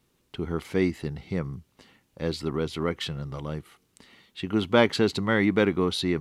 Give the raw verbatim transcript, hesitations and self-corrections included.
to her faith in him as the resurrection and the life. She goes back, says to Mary, you better go see him.